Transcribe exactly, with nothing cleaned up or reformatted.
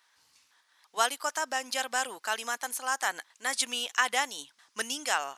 Wali Kota Banjarbaru, Kalimantan Selatan, Najmi Adani, meninggal